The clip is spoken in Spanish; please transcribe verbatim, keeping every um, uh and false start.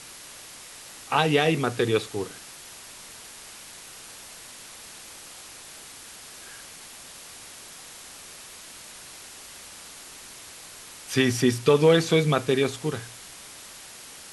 Ahí hay materia oscura. Sí, sí, todo eso es materia oscura.